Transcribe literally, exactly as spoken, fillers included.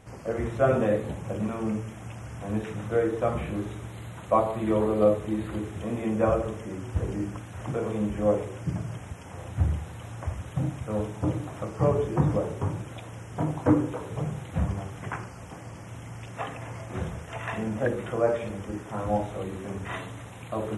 every Sunday at noon, and this is very sumptuous Bhakti Yoga Love Feast with Indian delicacies that we really enjoy. So approach this way. You can take the collection at this time also. You can help us.